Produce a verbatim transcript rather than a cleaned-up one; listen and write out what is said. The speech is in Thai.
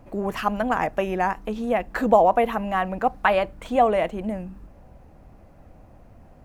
กูทำตั้งหลายปีแล้วไอ้เหี้ยคือบอกว่าไปทำงานมึงก็ไปเที่ยวเลยอาทิตย์นึง